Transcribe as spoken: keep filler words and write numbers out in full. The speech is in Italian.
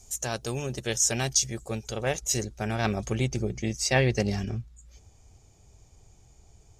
È stato uno dei personaggi più controversi del panorama politico-giudiziario italiano.